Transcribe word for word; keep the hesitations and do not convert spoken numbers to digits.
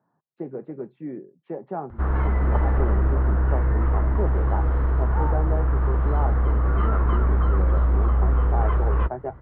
这个这个剧这这样子的后期的话，对我们身体造成影响特别大。那不单单是说第二天，其实呢，其实是流产下来之后，发现